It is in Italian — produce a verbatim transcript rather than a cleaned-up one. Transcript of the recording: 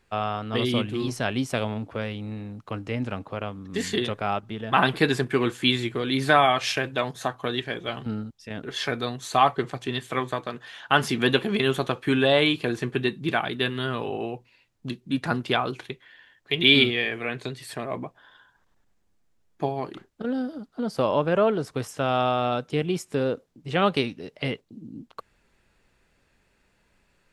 Uh, non lo so, Vedi tu. Lisa, Lisa comunque in- col dentro è ancora Sì, mm, sì. Ma giocabile. anche ad esempio col fisico. Lisa shredda un sacco la difesa. Mm, sì. Shredda un sacco, infatti viene strausata. Anzi, vedo che viene usata più lei che ad esempio de- di Raiden o di, di tanti altri. Mm. Quindi è veramente tantissima roba. Poi, Non lo, non lo so, overall su questa tier list, diciamo che è